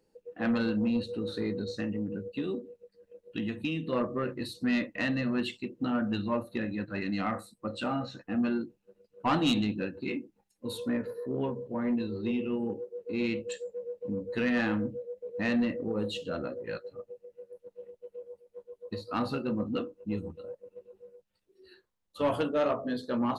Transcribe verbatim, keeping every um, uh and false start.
M L means to से the centimetre cube. तो यकीनी तौर पर इसमें एन ए ओ एच कितना डिजोल्व किया गया था, यानी आठ सौ पचास एम एल पानी लेकर के उसमें चार पॉइंट ज़ीरो आठ gram N A O H डाला गया था। इस आंसर का मतलब ये होता है। तो आखिरकार आपने इसका मास